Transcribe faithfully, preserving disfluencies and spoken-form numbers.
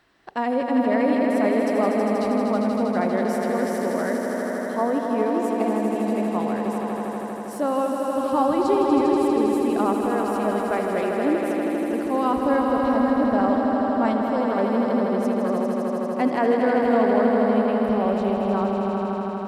I am very excited to welcome two wonderful writers to our store, Holly Hughes and B J Hollers. So, Holly J. Hughes is the author of Sailing by Ravens, the co-author of The Pen and the Bell, Mindfully Writing in a Busy World, and editor of the award-winning anthology Beyond.